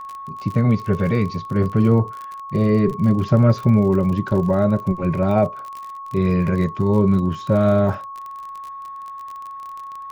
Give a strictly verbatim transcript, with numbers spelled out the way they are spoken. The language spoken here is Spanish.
sí tengo mis preferencias. Por ejemplo, yo eh, me gusta más como la música urbana, como el rap, el reggaetón, me gusta